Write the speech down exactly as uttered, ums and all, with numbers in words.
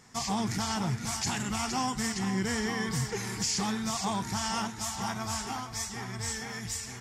آخر کربلا بمیره، انشالله آخر کربلا بمیره.